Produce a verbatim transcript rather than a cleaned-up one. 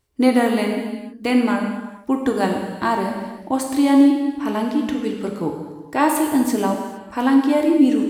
Netherland, Denmark, पुर्तगाल आरो अस्ट्रियानि फालांगि थुबिलफोरखौ गासै ओनसोलाव फालांगियारि मिरुफोर